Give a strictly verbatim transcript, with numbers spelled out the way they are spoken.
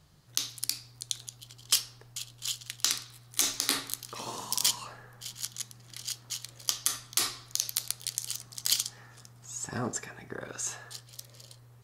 Sounds kind of gross.